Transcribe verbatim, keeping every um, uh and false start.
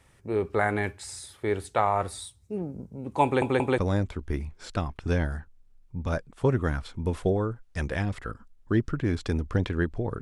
uh, planets, spheres, stars, complex, complex. Philanthropy stopped there, but photographs before and after reproduced in the printed report